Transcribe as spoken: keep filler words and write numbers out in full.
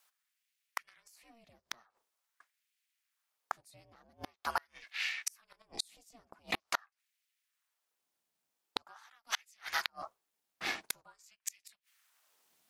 그날은 수요일이었다. 그 주의 남은 날 동안 소녀는 쉬지 않고 일했다. 누가 하라고 하지 않아도 두 번씩 재촉